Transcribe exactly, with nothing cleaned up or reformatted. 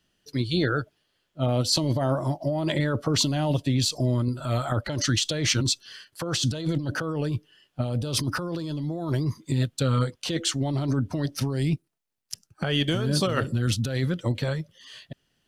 me here, uh, some of our on-air personalities on uh, our country stations. First, David McCurley uh, does McCurley in the Morning. It uh, Kicks one hundred point three. How you doing, uh, sir? There's David. Okay.